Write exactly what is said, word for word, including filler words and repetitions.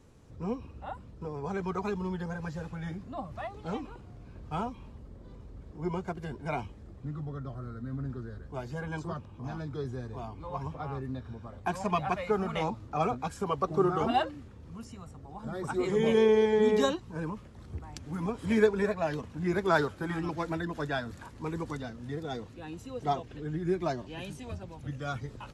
non non wax leen ma doxalee mënu muy demee rek ma géré ko léegi. non bàyyi ah oui ma capitaine grand. ni nga ko bëgg a doxalee la mais mën nañu ko gérer. waaw gérer leen ko soit nan lañ koy gérer. waaw wax nga affaire yi nekk ba pare. ak sama bakkanu doom. voilà ak sama bakkanu doom. bul siiwa sa bopp wax nga ko ñu jël. oui ma lii rek lii rek laa yor lii rek laa yor te lii dañ ma ko man dañ ma ko jaayoon man dañ ma ko jaayoon lii rek laa yor. yaa ngi siiwa sa bopp de lii rek laa yor. yaa ngi siiwa sa bopp. billaahi